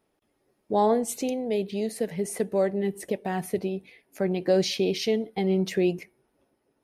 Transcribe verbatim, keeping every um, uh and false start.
Wallenstein made use of his subordinate's capacity for negotiation and intrigue.